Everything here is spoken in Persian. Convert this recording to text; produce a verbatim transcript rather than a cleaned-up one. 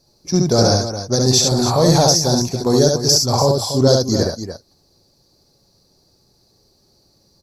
وجود دارد و نشانه‌هایی هستند که باید اصلاحات صورت گیرد.